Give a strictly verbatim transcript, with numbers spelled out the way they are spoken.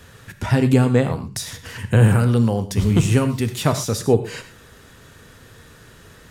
pergament eller någonting och gömt i ett kassaskåp.